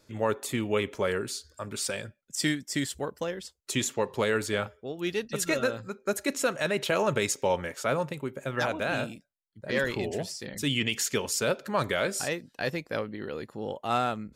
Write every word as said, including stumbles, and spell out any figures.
more two-way players. I'm just saying. Two two sport players? Two sport players, yeah. Well, we did do let's the... Get, let, let's get some N H L and baseball mix. I don't think we've ever that had that. Be very cool. Interesting. It's a unique skill set. Come on, guys. I, I think that would be really cool. Um,